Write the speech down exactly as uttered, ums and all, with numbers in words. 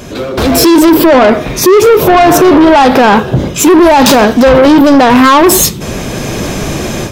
in season four. Season four is gonna be like a, it's gonna be like a, they're leaving their house.